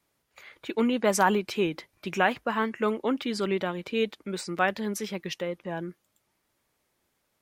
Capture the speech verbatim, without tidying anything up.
Die Universalität, die Gleichbehandlung und die Solidarität müssen weiterhin sichergestellt werden.